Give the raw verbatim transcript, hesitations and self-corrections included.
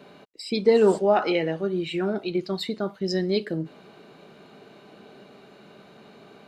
Fidèle au roi et à la religion, il est ensuite emprisonné comme